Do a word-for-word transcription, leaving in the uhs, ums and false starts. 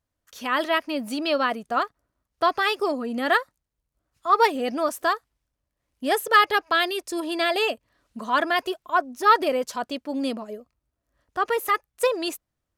ख्याल राख्ने जिम्मेवारी त तपाईँको होइन र? अब हेर्नुहोस् त, यसबाट पानी चुहिनाले घरमाथि अझ धेरै क्षति पुग्ने भयो। तपाईँ साँच्चै मिस